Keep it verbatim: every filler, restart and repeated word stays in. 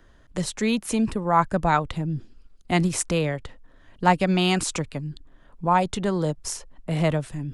The street seemed to rock about him, and he stared, like a man stricken, white to the lips, ahead of him.